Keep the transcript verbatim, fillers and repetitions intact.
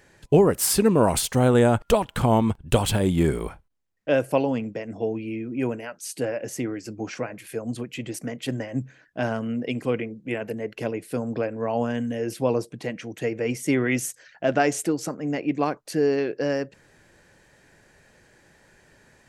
or at cinema australia dot com dot a u. Uh, following Ben Hall, you you announced uh, a series of Bushranger films, which you just mentioned then, um, including you know the Ned Kelly film Glenrowan, as well as potential T V series. Are they still something that you'd like to? Uh...